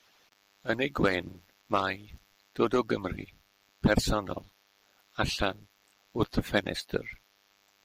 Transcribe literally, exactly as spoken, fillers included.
Yn ei gwyn, mae "Dod o Gymru" personol allan wrth y ffenestr.